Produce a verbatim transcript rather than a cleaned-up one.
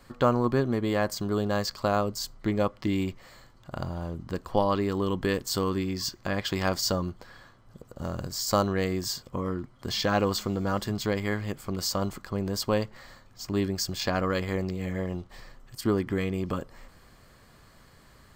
on a little bit, maybe add some really nice clouds, bring up the uh, the quality a little bit. So these, I actually have some uh, sun rays or the shadows from the mountains right here hit from the sun for coming this way. It's leaving some shadow right here in the air, and it's really grainy, but